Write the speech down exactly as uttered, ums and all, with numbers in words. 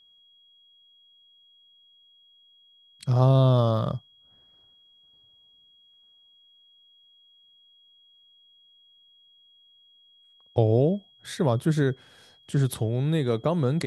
啊，哦，是吗？就是就是从那个肛门给